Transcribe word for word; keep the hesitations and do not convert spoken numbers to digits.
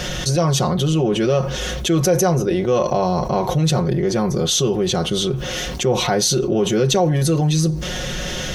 是这样想，就是我觉得就在这样子的一个啊啊、呃呃、空想的一个这样子的社会下，就是就还是我觉得教育这东西是